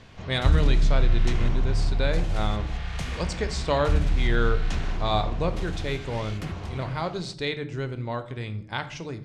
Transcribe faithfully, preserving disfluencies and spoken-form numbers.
Man, I'm really excited to dig into this today. Um, let's get started here. Uh, I'd love your take on, you know, how does data-driven marketing actually